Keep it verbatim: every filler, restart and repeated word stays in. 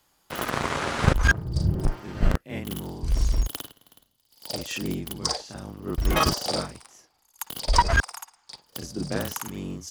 There are animals which live where sound replaces sight as the best means